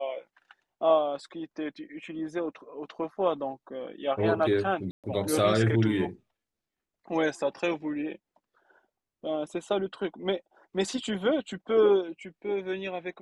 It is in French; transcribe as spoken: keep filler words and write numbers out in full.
à ce qui était utilisé autre- autrefois. Donc, il n'y a rien Ok, à craindre. donc Le ça a risque est toujours. évolué. Ouais, ça a très évolué. Ben, c'est ça le truc. Mais, mais si tu veux, tu peux, tu peux venir avec